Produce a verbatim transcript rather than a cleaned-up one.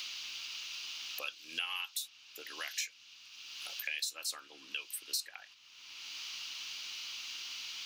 but not the direction. Okay, so that's our little note for this guy.